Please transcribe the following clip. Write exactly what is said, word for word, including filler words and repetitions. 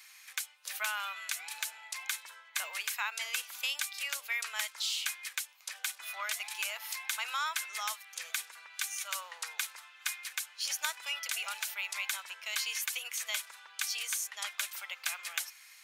from the Uy family. Thank you very much for the gift. My mom loved it. So she's not going to be on frame right now because she thinks that she's not good for the camera.